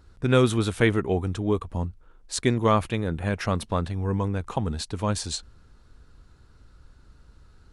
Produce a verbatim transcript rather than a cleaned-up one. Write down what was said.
The nose was a favorite organ to work upon. Skin grafting and hair transplanting were among their commonest devices.